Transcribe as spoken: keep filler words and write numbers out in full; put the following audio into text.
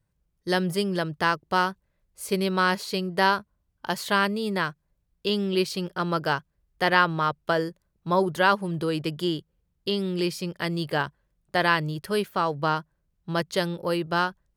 ꯂꯝꯖꯤꯡ ꯂꯝꯇꯥꯛꯄ ꯁꯤꯅꯦꯃꯥꯁꯤꯡꯗ ꯑꯁ꯭ꯔꯥꯅꯤꯅ ꯏꯪ ꯂꯤꯁꯤꯡ ꯑꯃꯒ ꯇꯔꯥꯃꯥꯄꯜ ꯃꯧꯗ꯭ꯔꯥꯍꯨꯝꯗꯣꯢꯗꯒꯤ ꯢꯪ ꯂꯤꯁꯤꯡ ꯑꯅꯤꯒ ꯇꯔꯥꯅꯤꯊꯣꯢ ꯐꯥꯎꯕ ꯃꯆꯪ ꯑꯣꯏꯕ